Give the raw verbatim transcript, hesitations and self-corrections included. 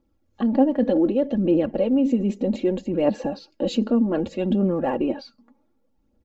En cada categoria també hi ha premis i distincions diverses, així com mencions honoràries.